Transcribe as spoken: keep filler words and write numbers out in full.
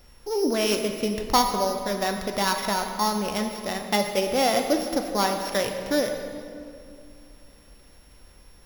The only way it seemed possible for them to dash out on the instant, as they did, was to fly straight through.